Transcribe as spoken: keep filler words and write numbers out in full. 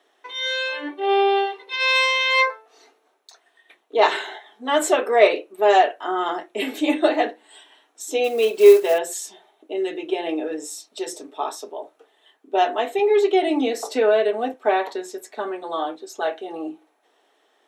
Yeah, not so great, but uh, if you had seen me do this in the beginning, it was just impossible. But my fingers are getting used to it, and with practice, it's coming along just like any